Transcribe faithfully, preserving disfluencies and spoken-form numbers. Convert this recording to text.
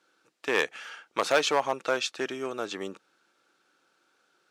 で、まあ、最初は反対しているような自民